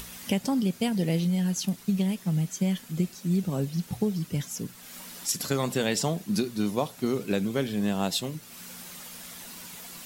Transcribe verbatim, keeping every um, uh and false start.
Qu'attendent les pères de la génération Y en matière d'équilibre vie pro, vie perso ? C'est très intéressant de, de voir que la nouvelle génération